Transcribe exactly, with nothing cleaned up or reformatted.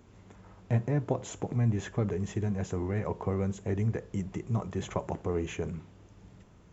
An airport spokesman described the incident as a rare occurrence, adding that it did not disrupt operations.